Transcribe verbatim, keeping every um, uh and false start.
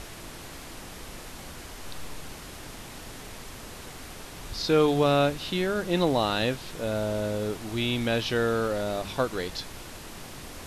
So uh, here in Alive, uh, we measure uh, heart rate.